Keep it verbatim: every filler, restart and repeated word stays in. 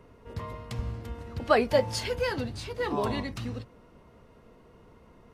오빠 일단 최대한 우리 최대한 어. 머리를 비우고